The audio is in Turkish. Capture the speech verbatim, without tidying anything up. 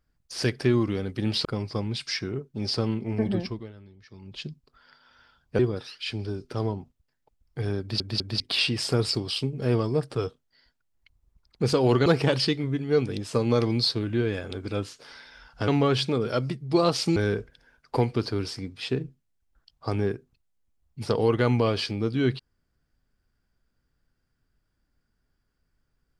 Sekteye uğruyor. Yani bilimsel kanıtlanmış bir şey o. İnsanın Hı umudu hı. çok önemliymiş onun için. Ya şey var. Şimdi tamam. E, bir, bir- bir kişi isterse olsun. Eyvallah da. Mesela organa gerçek mi bilmiyorum da insanlar bunu söylüyor yani. Biraz hani başında da. Ya bir- bu aslında e, komplo teorisi gibi bir şey. Hani mesela organ bağışında diyor ki